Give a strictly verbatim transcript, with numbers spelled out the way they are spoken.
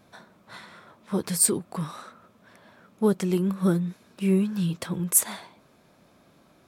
我的祖国，我的灵魂与你同在。